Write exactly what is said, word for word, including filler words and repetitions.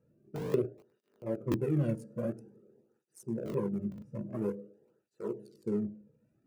Our container is quite smaller than some other soaps, so